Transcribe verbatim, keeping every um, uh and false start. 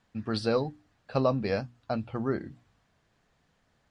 in Brazil, Colombia and Peru.